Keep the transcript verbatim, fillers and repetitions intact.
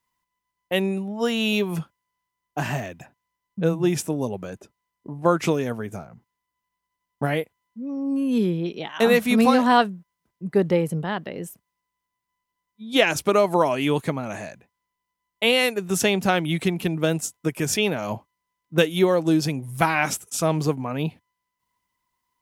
and leave ahead, at least a little bit, virtually every time. Right? Yeah. And if you I mean, play- you'll have good days and bad days. Yes, but overall, you will come out ahead. And at the same time, you can convince the casino that you are losing vast sums of money